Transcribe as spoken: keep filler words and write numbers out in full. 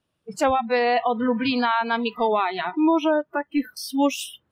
chciałaby od Lublina na Mikołaja. Może takich służb